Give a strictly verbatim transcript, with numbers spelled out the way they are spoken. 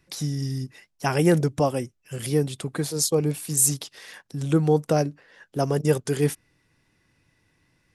qui, y a rien de pareil. Rien du tout. Que ce soit le physique, le mental, la manière de réfléchir.